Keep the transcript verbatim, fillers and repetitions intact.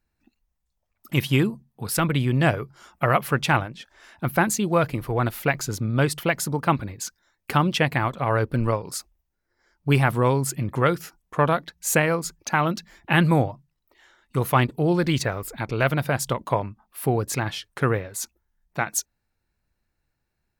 If you, or somebody you know, are up for a challenge and fancy working for one of Flex's most flexible companies, come check out our open roles. We have roles in growth, product, sales, talent, and more. You'll find all the details at eleven f s dot com forward slash careers. That's